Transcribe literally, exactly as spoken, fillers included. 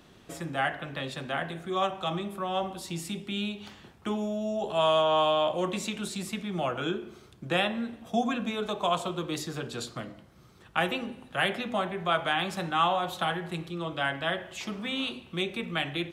in that contention that if you are coming from C C P to uh, O T C to C C P model, then who will bear the cost of the basis adjustment? I think rightly pointed by banks, and now I've started thinking on that, that should we make it mandatory